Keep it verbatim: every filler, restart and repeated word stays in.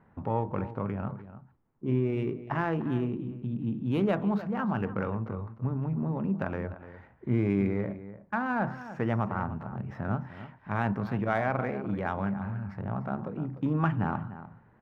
un poco la historia, ¿no? Y, ah, y, y, y- y ella, ¿cómo se llama? Le pregunto. Muy, muy, muy bonita, le digo. Y, ah, se llama tanto, me dice, ¿no? Ah, entonces yo agarré y ya, bueno, ah, se llama tanto. Y, y más nada.